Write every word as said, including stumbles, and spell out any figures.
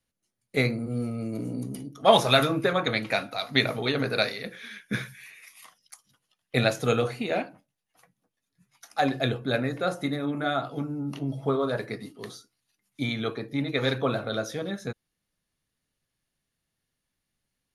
En... Vamos a hablar de un tema que me encanta. Mira, me voy a meter ahí. ¿eh? En la astrología, a, a los planetas tienen una, un, un juego de arquetipos. Y lo que tiene que ver con las relaciones es